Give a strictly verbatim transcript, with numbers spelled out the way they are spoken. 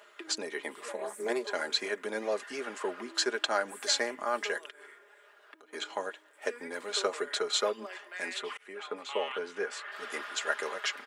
fascinated him before. Many times he had been in love even for weeks at a time with the same object. But his heart had never suffered so sudden and so fierce an assault as this within his recollection.